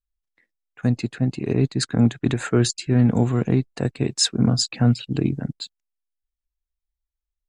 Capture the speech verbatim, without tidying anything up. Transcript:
twenty twenty-eight is going to be the first year in over eight decades we must cancel the event.